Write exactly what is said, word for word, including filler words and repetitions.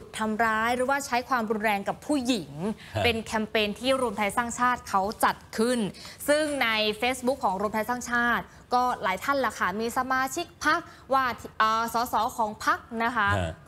ทำร้ายหรือว่าใช้ความรุนแรงกับผู้หญิงเป็นแคมเปญที่รวมไทยสร้างชาติเขาจัดขึ้นซึ่งใน Facebook ของรวมไทยสร้างชาติก็หลายท่านล่ะค่ะมีสมาชิกพรรคว่าสสของพรรคนะคะ